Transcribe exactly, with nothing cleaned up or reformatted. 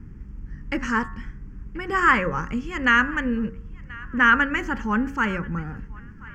ไอ้พัดไม่ได้วะไอ้เหี้ยน้ำมันน้ำมันไม่สะท้อนไฟออกมา